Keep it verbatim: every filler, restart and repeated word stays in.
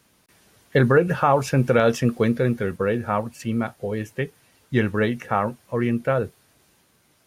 El Breithaupt Central se encuentra entre el Breithaupt Cima Oeste y el Breithaupt Oriental.